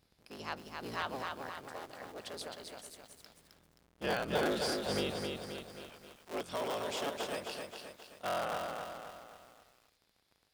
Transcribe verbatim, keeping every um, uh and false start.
you have, you have, you have a lot more control there, which was really nice. Yeah, and there's, I mean, I mean, I mean, with home ownership, I think, uh,